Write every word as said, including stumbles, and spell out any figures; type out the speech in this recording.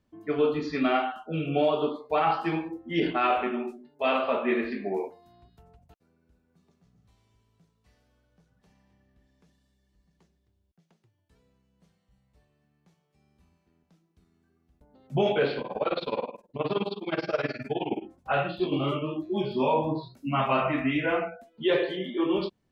Eu vou te ensinar um modo fácil e rápido para fazer esse bolo. Bom pessoal, olha só, nós vamos começar esse bolo adicionando os ovos na batedeira, e aqui eu não estou